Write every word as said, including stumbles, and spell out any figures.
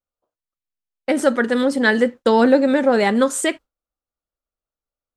el soporte emocional de todo lo que me rodea. No sé